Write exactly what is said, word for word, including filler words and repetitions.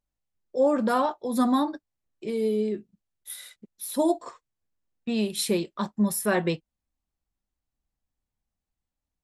orada o zaman e, soğuk bir şey atmosfer bekliyor.